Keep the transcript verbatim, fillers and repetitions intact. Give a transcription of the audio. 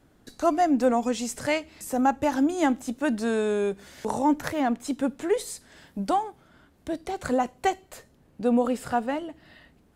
Quand même de l'enregistrer, ça m'a permis un petit peu de rentrer un petit peu plus dans peut-être la tête de Maurice Ravel,